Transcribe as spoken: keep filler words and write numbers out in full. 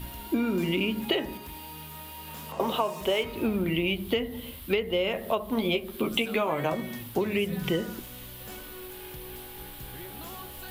ulyte. Han hadde et ulyte ved det at han gikk bort til gårdene og lydde.